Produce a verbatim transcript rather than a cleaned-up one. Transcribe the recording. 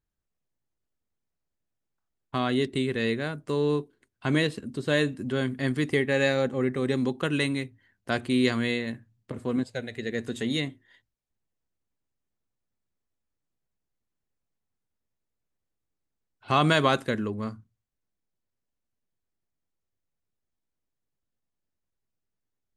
हाँ ये ठीक रहेगा। तो हमें तो शायद जो एम्फी थिएटर है और ऑडिटोरियम बुक कर लेंगे, ताकि हमें परफॉर्मेंस करने की जगह तो चाहिए। हाँ मैं बात कर लूँगा।